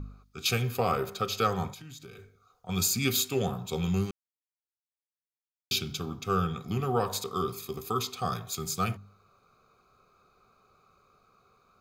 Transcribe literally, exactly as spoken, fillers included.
The Chang five touched down on Tuesday on the Sea of Storms on the Moon to return lunar rocks to Earth for the first time since nineteen